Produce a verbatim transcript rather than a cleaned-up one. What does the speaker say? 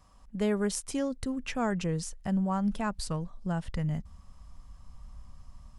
There were still two charges and one capsule left in it.